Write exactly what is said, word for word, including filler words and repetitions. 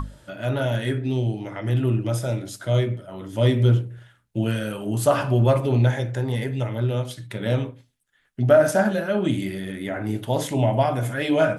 انا ابنه عامل له مثلا السكايب او الفايبر، و- وصاحبه برضه من الناحيه التانيه ابنه عمل له نفس الكلام. بقى سهل قوي يعني يتواصلوا مع بعض في اي وقت.